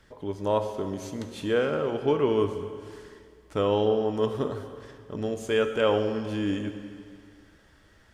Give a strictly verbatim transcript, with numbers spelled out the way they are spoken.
Nossa, eu me sentia horroroso. Então, não, eu não sei até onde